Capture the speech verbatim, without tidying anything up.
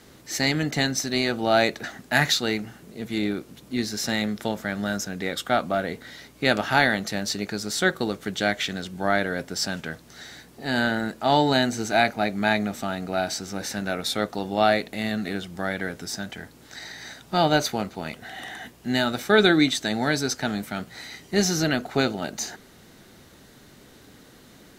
Same intensity of light. Actually, if you use the same full-frame lens in a D X crop body, you have a higher intensity because the circle of projection is brighter at the center. And all lenses act like magnifying glasses. They send out a circle of light and it is brighter at the center. Well, that's one point. Now the further reach thing, where is this coming from? This is an equivalent.